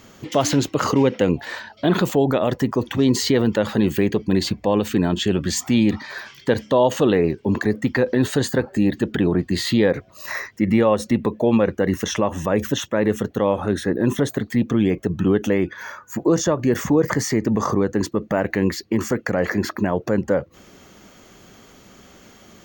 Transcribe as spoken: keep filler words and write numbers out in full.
toepassingsbegroting ingevolge artikel twee en sewentig van die Wet op Munisipale Finansiële Bestuur ter tafel lê om kritieke infrastruktuur te prioritiseer. Die D A is diep bekommerd dat die verslag wyd verspreide vertragings in infrastruktuurprojekte bloot lê, veroorsaak deur voortgesette begrotingsbeperkings en verkrygingsknelpunte.